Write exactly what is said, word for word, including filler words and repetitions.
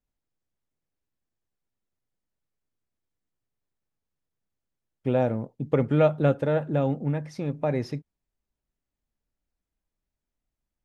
Claro. Y por ejemplo, la, la otra, la, una que sí me parece